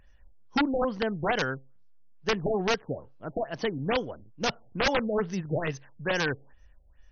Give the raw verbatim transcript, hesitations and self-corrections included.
Who knows them better than Bill Ritzo? I'll tell you, no one. No, no one knows these guys better